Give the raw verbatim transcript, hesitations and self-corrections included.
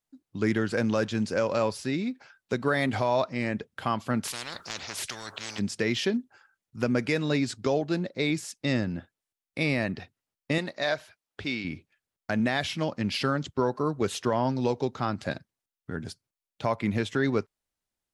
Leaders and Legends, L L C, the Grand Hall and Conference Center at Historic Union Station, the McGinley's Golden Ace Inn, and N F P, a national insurance broker with strong local content. We were just talking history with